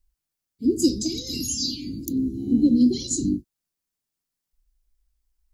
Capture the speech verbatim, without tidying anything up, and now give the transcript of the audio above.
很简单啊，不过没关系。